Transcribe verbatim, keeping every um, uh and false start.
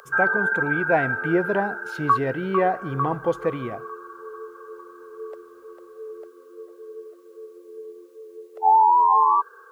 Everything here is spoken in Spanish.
Está construida en piedra, sillería y mampostería.